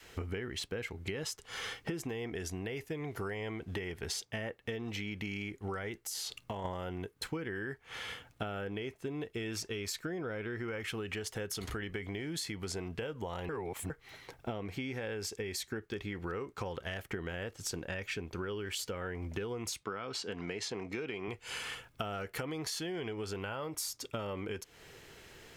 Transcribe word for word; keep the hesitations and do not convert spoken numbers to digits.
A very special guest. His name is Nathan Graham Davis at N G D Writes on Twitter. Uh, Nathan is a screenwriter who actually just had some pretty big news. He was in Deadline. Um, he has a script that he wrote called Aftermath. It's an action thriller starring Dylan Sprouse and Mason Gooding. Uh, coming soon. It was announced. Um, it's